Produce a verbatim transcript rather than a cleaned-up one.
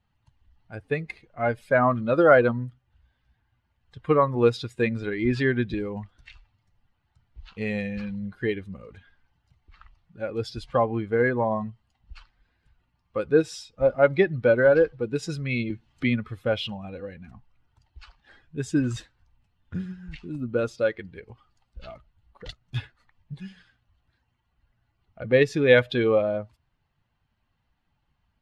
I think I've found another item to put on the list of things that are easier to do in creative mode. That list is probably very long, but this, I, I'm getting better at it, but this is me being a professional at it right now. This is, this is the best I can do. Oh, crap. I basically have to uh,